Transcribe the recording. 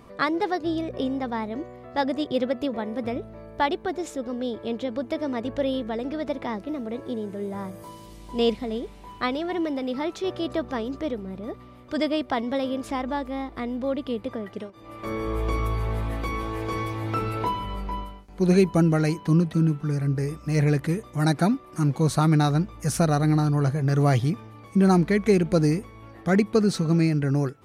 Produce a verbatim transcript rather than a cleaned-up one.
அந்த வகையில் இந்த வாரம் பகுதி இருபத்தி ஒன்பதில் படிப்பது சுகமே என்ற புத்தக மதிப்புரையை வழங்குவதற்காக நம்முடன் இணைந்துள்ளார். நேர்களே, அனைவரும் இந்த நிகழ்ச்சியை கேட்டு பயன்பெறுமாறு புதுகை பண்பலையின் சார்பாக அன்போடு கேட்டுக்கொள்கிறோம். புதுகை பண்பலை தொண்ணூற்றி ஒன்று புள்ளி இரண்டு நேயர்களுக்கு வணக்கம். நான் கோ சாமிநாதன், எஸ் ஆர் அரங்கநாதன் உலக நிர்வாகி. இன்று நாம் கேட்க இருப்பது படிப்பது சுகமே என்ற நூல்.